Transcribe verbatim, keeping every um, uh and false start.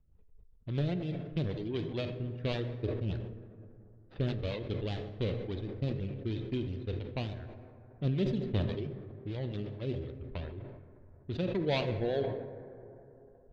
A man named Kennedy was left in charge of the camp. Sambo, the black cook, was attending to his duties at the fire, and Missus Kennedy, the only lady of the party, was at the water hole